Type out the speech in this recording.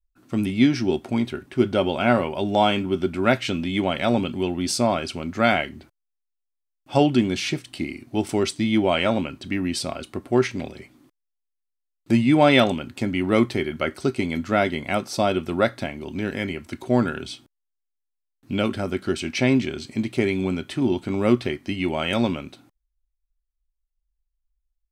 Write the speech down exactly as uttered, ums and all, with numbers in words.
from the usual pointer to a double arrow aligned with the direction the U I element will resize when dragged. Holding the Shift key will force the U I element to be resized proportionally. The U I element can be rotated by clicking and dragging outside of the rectangle near any of the corners. Note how the cursor changes, indicating when the tool can rotate the U I element.